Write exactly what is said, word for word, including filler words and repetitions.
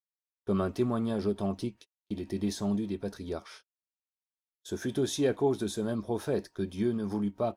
comme un témoignage authentique qu'il était descendu des patriarches. Ce fut aussi à cause de ce même prophète que Dieu ne voulut pas